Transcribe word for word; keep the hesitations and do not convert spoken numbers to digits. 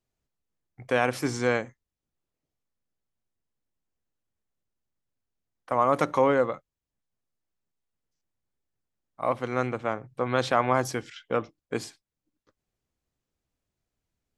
انت عرفت ازاي؟ طب معلوماتك قوية بقى. اه فنلندا فعلا. طب ماشي يا عم، واحد صفر، يلا اسم.